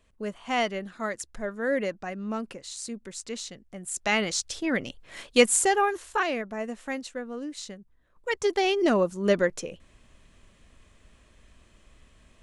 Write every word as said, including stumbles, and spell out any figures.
with head and hearts perverted by monkish superstition and Spanish tyranny, yet set on fire by the French Revolution. What did they know of liberty?